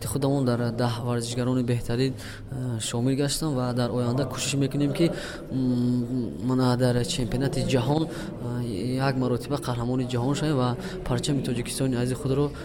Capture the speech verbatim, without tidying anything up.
خودمون در ده ورزشگران بهترین شامل گشتم و در آینده کوشش میکنیم که من در چمپیونات جهان یک مرتبه قهرمان جهان شوم و پرچم تاجیکستان عزیز خود رو